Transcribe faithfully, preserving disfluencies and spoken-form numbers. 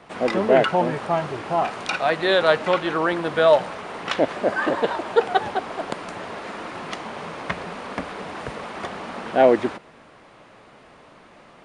Somebody told me to climb to the top. I did. I told you to ring the bell. Now would you...